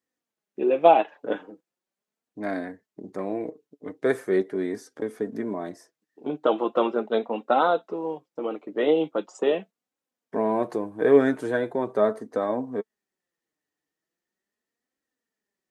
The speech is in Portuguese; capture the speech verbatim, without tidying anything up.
e levar. É, então, é perfeito isso, perfeito demais. Então, voltamos a entrar em contato semana que vem, pode ser? Pronto, eu entro já em contato e tal.